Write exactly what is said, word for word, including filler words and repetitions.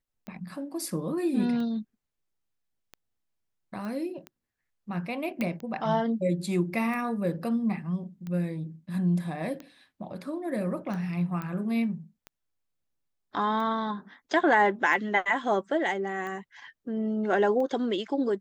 bạn không có sửa cái gì cả. Ừ. Đấy, mà cái nét đẹp của bạn Ờ, về chiều cao, về cân nặng, về hình thể, mọi thứ nó đều rất là hài hòa luôn em. ờ, chắc là bạn đã hợp với lại là ừm, gọi là gu thẩm mỹ của người